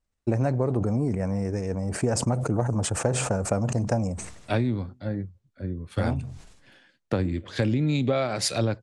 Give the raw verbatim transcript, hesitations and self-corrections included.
اللي هناك برضو جميل يعني، يعني في اسماك الواحد ما شافهاش في في اماكن تانية. ايوه ايوه ايوه فعلا. فاهم. طيب خليني بقى اسالك